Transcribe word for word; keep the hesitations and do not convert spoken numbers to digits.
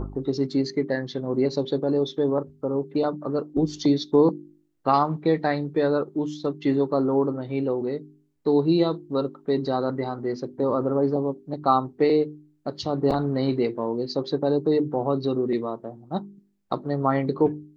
आपको किसी चीज की टेंशन हो रही है, सबसे पहले उस पर वर्क करो कि आप अगर उस चीज को काम के टाइम पे अगर उस सब चीजों का लोड नहीं लोगे तो ही आप वर्क पे ज्यादा ध्यान दे सकते हो, अदरवाइज आप अपने काम पे अच्छा ध्यान नहीं दे पाओगे। सबसे पहले तो ये बहुत जरूरी बात है है ना, अपने माइंड को